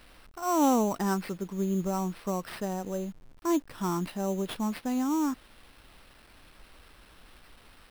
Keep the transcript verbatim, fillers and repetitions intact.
"Oh," answered the Green-Brown Frog sadly, "I can't tell which ones they are."